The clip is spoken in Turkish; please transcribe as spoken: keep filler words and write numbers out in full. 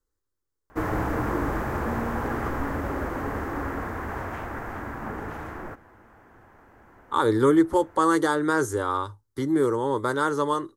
Abi Lollipop bana gelmez ya. Bilmiyorum ama ben her zaman